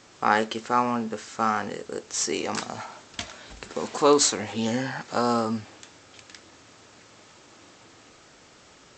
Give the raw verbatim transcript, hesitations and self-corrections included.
Like if I wanted to find it, let's see, I'm gonna get a little closer here. Um,